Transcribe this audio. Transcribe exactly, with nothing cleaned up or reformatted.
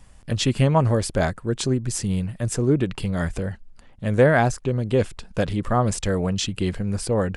And she came on horseback, richly beseen, and saluted King Arthur, and there asked him a gift that he promised her when she gave him the sword.